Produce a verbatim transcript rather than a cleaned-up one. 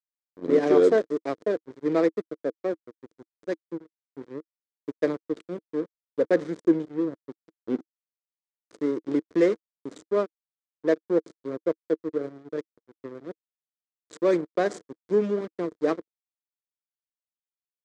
Mais donc, alors euh... ça, après, je vais m'arrêter sur cette phrase, parce que c'est ça que je trouve, c'est que tu as l'impression qu'il n'y a pas de juste milieu entre tout. C'est les plaies, c'est soit la course, ou encore très peu de la running back, soit une passe d'au moins quinze yards,